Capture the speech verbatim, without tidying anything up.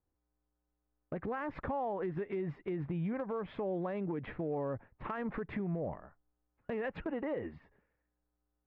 Like, last call is is is the universal language for time for two more. Like, that's what it is.